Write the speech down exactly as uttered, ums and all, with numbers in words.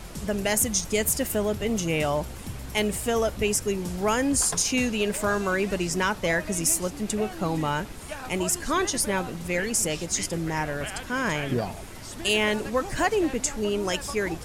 the message gets to Philip in jail, and Philip basically runs to the infirmary, but he's not there because he slipped into a coma, and he's conscious now, but very sick. It's just a matter of time. Yeah. And we're cutting between, like, here in